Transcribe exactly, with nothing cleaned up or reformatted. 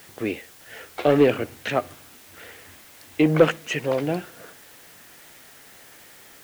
Qui, avere tra il Barcellona